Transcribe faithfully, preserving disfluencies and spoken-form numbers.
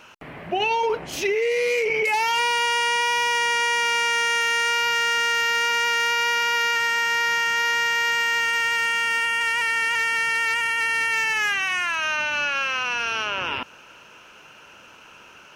Bom dia!